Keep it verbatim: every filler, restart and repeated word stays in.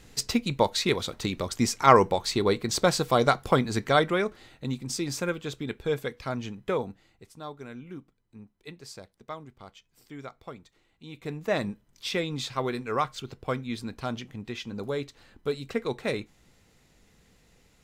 This ticky box here, what's well, that ticky box? This arrow box here, where you can specify that point as a guide rail, and you can see instead of it just being a perfect tangent dome, it's now going to loop and intersect the boundary patch through that point. And you can then change how it interacts with the point using the tangent condition and the weight, but you click OK,